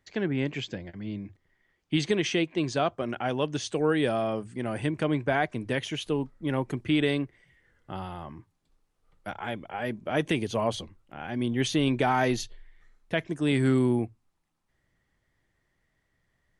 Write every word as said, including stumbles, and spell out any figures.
It's going to be interesting. I mean, he's going to shake things up, and I love the story of, you know, him coming back and Dexter still, you know, competing. Um, I I I think it's awesome. I mean, you're seeing guys technically who